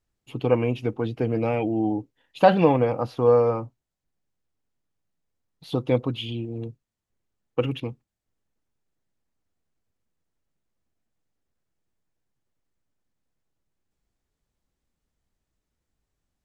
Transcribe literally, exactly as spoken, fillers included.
futuramente, depois de terminar o estágio não, né? A sua, o seu tempo de. Pode continuar.